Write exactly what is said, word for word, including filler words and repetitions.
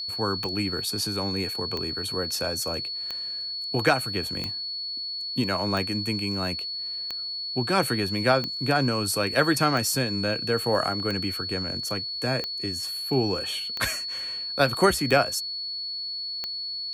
if we're believers. This is only if we're believers, where it says like, well, God forgives me, you know, and like, and thinking like, well, God forgives me. God, God knows, like, every time I sin, that therefore I'm going to be forgiven. It's like, that is foolish. Of course he does.